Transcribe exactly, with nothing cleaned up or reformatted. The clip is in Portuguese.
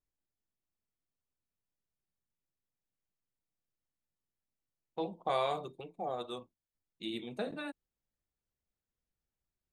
Concordo, concordo. E muitas vezes.